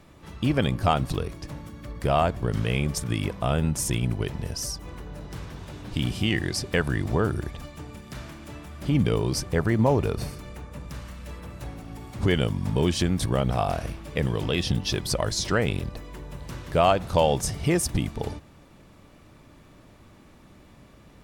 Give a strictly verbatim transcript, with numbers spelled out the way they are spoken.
Even in conflict, God remains the unseen witness. He hears every word. He knows every motive. When emotions run high and relationships are strained, God calls His people